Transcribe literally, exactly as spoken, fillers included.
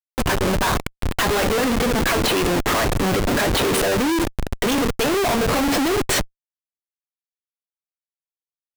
had like loads of different countries and sites in different countries. So these, these are things on the continent.